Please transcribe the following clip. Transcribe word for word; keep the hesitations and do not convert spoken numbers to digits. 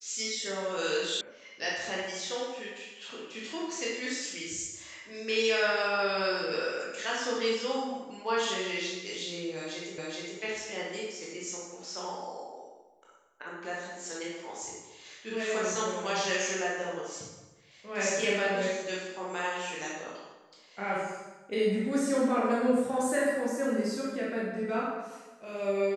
Si sur, heu, sur la tradition, tu tu trou tu trouves que c'est plus suisse. Mais heu, grâce au réseau, moi j'ai j'ai j'étais j'ai, heu, j'étais, bah, j'étais persuadée que c'était cent pour cent un plat traditionnel français. De toute Ouais, ouais, façon, moi je je l'adore aussi. Tout ce ouais, qui est c'est à vrai, ouais. base de fromage, je l'adore. Ah et du coup, si on parle vraiment français, français, on est sûr qu'il y a pas de débat. Heu